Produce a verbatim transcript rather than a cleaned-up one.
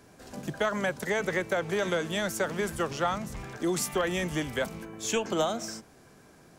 qui permettrait de rétablir le lien au service d'urgence et aux citoyens de l'Île Verte. Sur place,